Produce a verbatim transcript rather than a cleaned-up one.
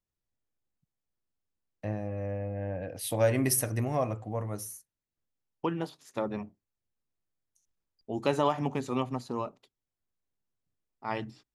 آه الصغيرين بيستخدموها ولا الكبار بس؟ كل الناس بتستخدمها، وكذا واحد ممكن يستخدمها في نفس الوقت عادي.